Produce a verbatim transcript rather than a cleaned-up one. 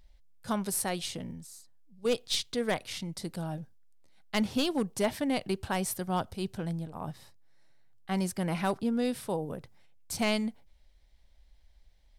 conversations, which direction to go. And he will definitely place the right people in your life and is going to help you move forward. ten